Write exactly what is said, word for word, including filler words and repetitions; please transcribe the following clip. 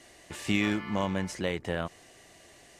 A few moments later.